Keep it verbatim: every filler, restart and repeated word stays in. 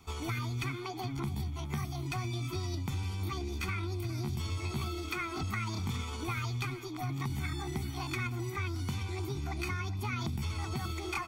หลายครั้งไม่ได้ทำดีแต่ก็ยังโดนอยู่ดีไม่มีทางให้หนีไม่มีทางให้ไปหลายครั้งที่โดนคำถามว่ามึงเกิดมาทำไมมันยิ่งกว่าน้อยใจตกลงคือเรา